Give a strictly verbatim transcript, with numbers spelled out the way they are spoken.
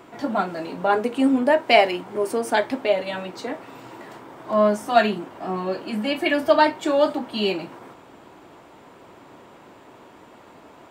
सठ बंद नहीं, बंद की हुंदा पैरे, दो सौ सठ पैरियां विच सॉरी इसदे फिर उस तो बाद चौ तुकिए ने।